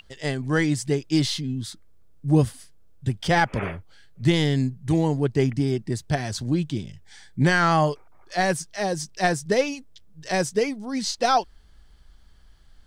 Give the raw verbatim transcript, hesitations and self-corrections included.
and raise their issues with the Capitol than doing what they did this past weekend. Now, as as as they as they reached out